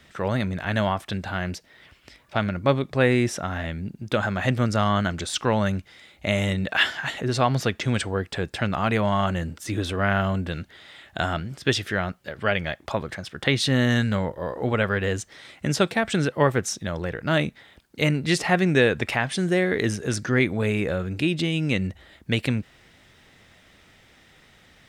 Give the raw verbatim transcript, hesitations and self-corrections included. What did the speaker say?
scrolling. I mean, I know oftentimes if I'm in a public place, I don't have my headphones on, I'm just scrolling, and it's almost like too much work to turn the audio on and see who's around, and um, especially if you're on riding like public transportation or, or, or whatever it is. And so captions, or if it's, you know, later at night, and just having the, the captions there is, is a great way of engaging and making